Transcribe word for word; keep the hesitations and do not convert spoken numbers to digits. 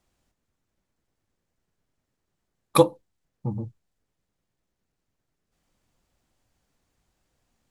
Co- Ujú.